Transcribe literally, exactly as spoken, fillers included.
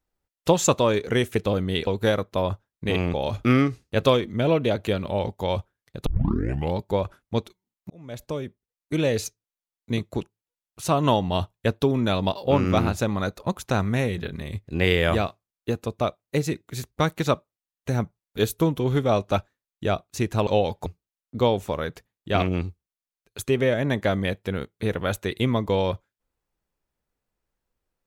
tossa toi riffi toimii, kertoo Nikkoa. Mm. Mm. Ja toi melodiakin on ok, ja toi on ok, mutta mun mielestä toi yleis niin kuin, sanoma ja tunnelma on mm. vähän semmoinen, että onko tää meidän niin? Niin jo. Ja, ja tota, ei si, siis kaikki saa tehdä, jos tuntuu hyvältä ja sit haluaa ok, go for it. Ja mm. Steve ei ole ennenkään miettinyt hirveästi imagoa